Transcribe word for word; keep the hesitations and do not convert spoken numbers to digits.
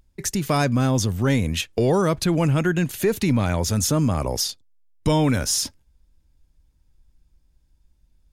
sixty-five miles of range, or up to one hundred fifty miles on some models. Bonus.